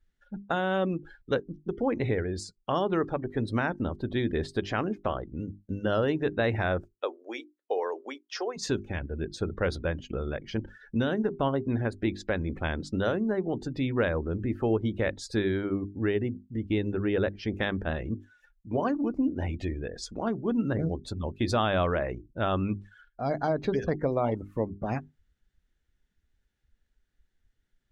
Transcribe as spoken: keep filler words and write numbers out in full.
Um, the, the point here is, are the Republicans mad enough to do this, to challenge Biden, knowing that they have a weak or a weak choice of candidates for the presidential election, knowing that Biden has big spending plans, knowing they want to derail them before he gets to really begin the re-election campaign? Why wouldn't they do this? Why wouldn't they want to knock his I R A? Um, I, I just take a line from Bat.